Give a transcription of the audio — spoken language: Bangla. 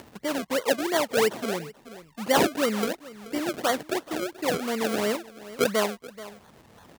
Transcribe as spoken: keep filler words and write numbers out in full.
কিন্তু অভিনয় করেছিলেন, যার জন্য তিনি ষষ্ঠ শ্রেণীতে মনোনয়ন এবং